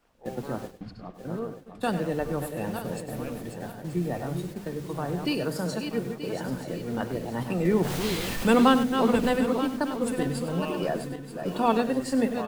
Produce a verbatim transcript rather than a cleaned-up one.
Körde delar vi ofta en föreställning, delar och så tittar vi på varje del och sen så brukar vi egentligen de här delarna hänger ihop. Men om man, om, när vi tittar på kostym som en del, då talar vi liksom